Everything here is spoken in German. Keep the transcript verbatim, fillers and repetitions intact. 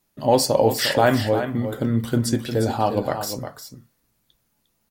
Außer auf Schleimhäuten können prinzipiell Haare wachsen.